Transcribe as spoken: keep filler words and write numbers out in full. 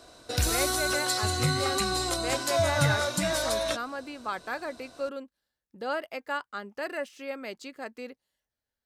वेगवेगळ्या आशिल्ल्यांक वेगवेगळ्या राष्ट्रीय संस्थां मदीं वाटाघाटी करून दर एका आंतरराष्ट्रीय मॅची खातीर